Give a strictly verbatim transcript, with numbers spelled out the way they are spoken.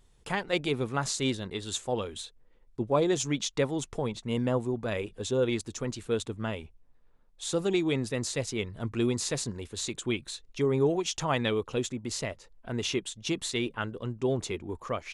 Account they give of last season is as follows. The whalers reached Devil's Point near Melville Bay as early as the twenty-first of May. Southerly winds then set in and blew incessantly for six weeks, during all which time they were closely beset, and the ships Gypsy and Undaunted were crushed.